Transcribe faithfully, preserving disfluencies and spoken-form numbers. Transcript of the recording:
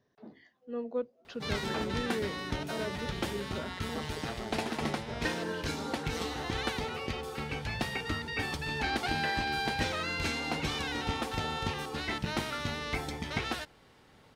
nubwo tudakwiriye aradusubiza akenshi abadusubiza akenshi